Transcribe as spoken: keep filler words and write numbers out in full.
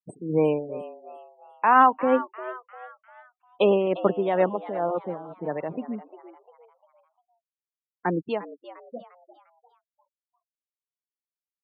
de, ah, ok, eh, porque ya habíamos quedado que íbamos a ir a ver a Signy, a mi tía.